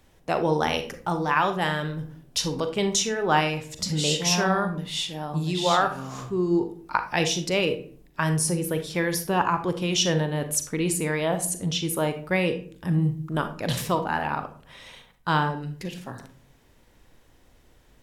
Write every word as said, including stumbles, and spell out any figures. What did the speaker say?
that will like allow them to look into your life, to Michelle, make sure Michelle, you Michelle. are who I should date. And so he's like, here's the application and it's pretty serious. And she's like, great, I'm not going to fill that out. Um, Good for her.